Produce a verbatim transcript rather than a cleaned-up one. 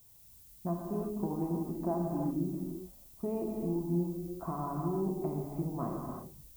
Nasi goreng ikan bilis, kuih ubi kayu, and siomai.